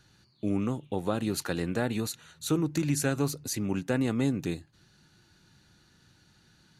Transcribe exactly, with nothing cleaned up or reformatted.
Uno o varios calendarios son utilizados simultáneamente.